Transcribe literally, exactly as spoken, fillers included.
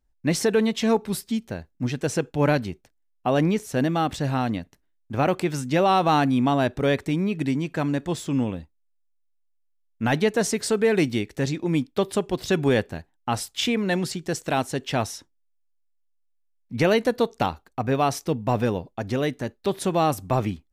Než se do něčeho pustíte, můžete se poradit, ale nic se nemá přehánět. Dva roky vzdělávání malé projekty nikdy nikam neposunuly. Najděte si k sobě lidi, kteří umí to, co potřebujete a s čím nemusíte ztrácet čas. Dělejte to tak, aby vás to bavilo a dělejte to, co vás baví.